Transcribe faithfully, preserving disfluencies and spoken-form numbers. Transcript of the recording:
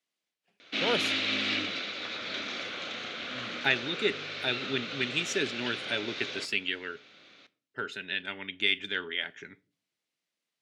Of course. I look at I, when when he says north, I look at the singular person, and I want to gauge their reaction.